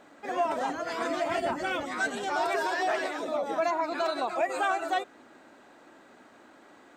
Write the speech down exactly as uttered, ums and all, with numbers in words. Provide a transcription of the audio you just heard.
बड़ा